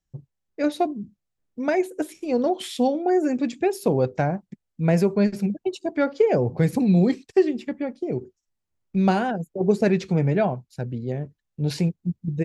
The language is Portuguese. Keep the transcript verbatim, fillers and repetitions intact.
Eu sou mais, assim, eu não sou um exemplo de pessoa, tá? Mas eu conheço muita gente que é pior que eu. Conheço muita gente que é pior que eu. Mas eu gostaria de comer melhor, sabia? No sentido